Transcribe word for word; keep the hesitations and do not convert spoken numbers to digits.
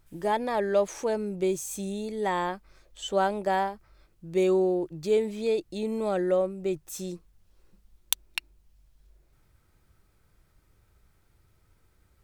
Gana lofwem besila swanga beo janvier ino alom beti.